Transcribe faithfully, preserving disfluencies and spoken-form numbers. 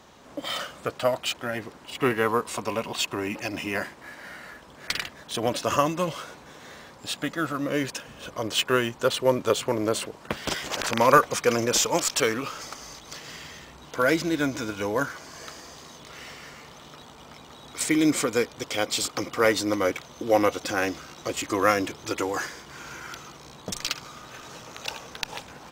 the torque screwdriver for the little screw in here. So once the handle, the speaker's removed, unscrew this one, this one and this one. It's a matter of getting this soft tool, prising it into the door, feeling for the, the catches and prising them out one at a time as you go round the door.